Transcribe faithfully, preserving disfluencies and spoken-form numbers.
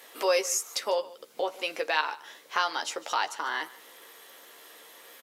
boys talk or think about how much reply time